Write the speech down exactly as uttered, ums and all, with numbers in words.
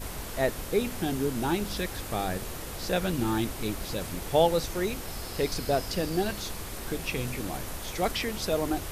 at eight hundred, nine six five, seven nine eight seven. Call is free, takes about ten minutes, could change your life. Structured Settlement